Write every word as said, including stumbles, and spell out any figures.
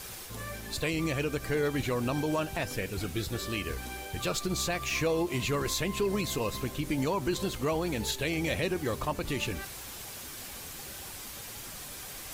Staying ahead of the curve is your number one asset as a business leader. The Justin Sachs Show is your essential resource for keeping your business growing and staying ahead of your competition.